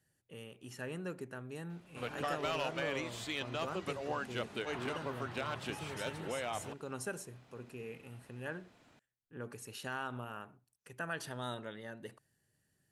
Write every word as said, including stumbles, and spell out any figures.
Eh, y sabiendo que también eh, hay que abordarlo cuanto antes, sin conocerse, porque en general lo que se llama, que está mal llamado en realidad,